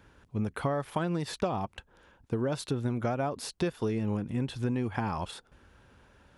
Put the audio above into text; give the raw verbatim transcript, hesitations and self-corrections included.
When the car finally stopped, the rest of them got out stiffly and went into the new house.